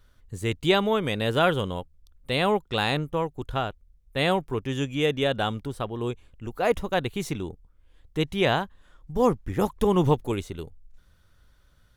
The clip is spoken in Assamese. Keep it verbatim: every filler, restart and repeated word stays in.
যেতিয়া মই মেনেজাৰজনক তেওঁৰ ক্লায়েণ্টৰ কোঠাত তেওঁৰ প্ৰতিযোগীয়ে দিয়া দামটো চাবলৈ লুকাই থকা দেখিছিলোঁ তেতিয়া বৰ বিৰক্ত অনুভৱ কৰিছিলোঁ।